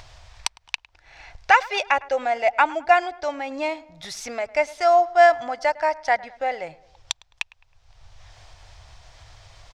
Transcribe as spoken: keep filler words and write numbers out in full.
Tafi atome le amuganu tome nye du si me kesewo ƒe modzaka tsaɖiƒe le.